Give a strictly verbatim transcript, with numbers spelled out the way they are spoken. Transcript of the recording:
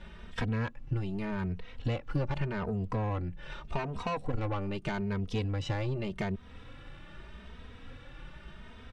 คณะหน่วยงานและเพื่อพัฒนาองค์กรพร้อมข้อควรระวังในการนำเกณฑ์มาใช้ในการ